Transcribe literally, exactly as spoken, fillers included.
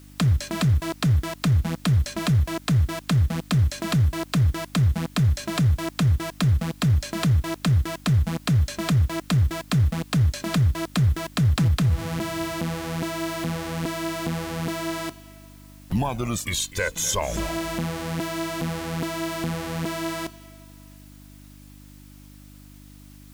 Motherless is that song.